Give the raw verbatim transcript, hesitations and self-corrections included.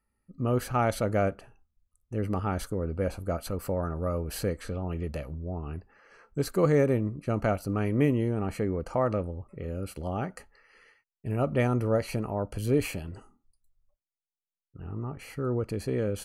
most highest I got, there's my high score. The best I've got so far in a row was six, because I only did that one. Let's go ahead and jump out to the main menu, and I'll show you what hard level is like. In an up-down direction or position. Now, I'm not sure what this is.